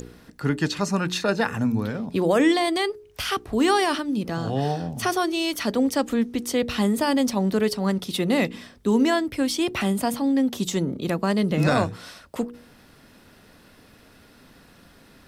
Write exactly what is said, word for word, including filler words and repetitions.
그렇게 차선을 칠하지 않은 거예요? 이 원래는 다 보여야 합니다. 오. 차선이 자동차 불빛을 반사하는 정도를 정한 기준을 노면 표시 반사 성능 기준이라고 하는데요. 네. 국